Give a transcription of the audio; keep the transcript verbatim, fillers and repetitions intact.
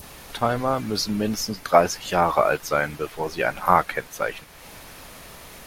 Oldtimer müssen mindestens dreißig Jahre alt sein, bevor sie ein H kennzeichnen.